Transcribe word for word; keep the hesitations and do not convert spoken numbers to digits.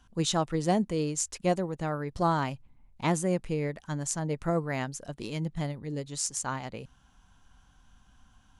We shall present these, together with our reply, as they appeared on the Sunday programs of the Independent Religious Society.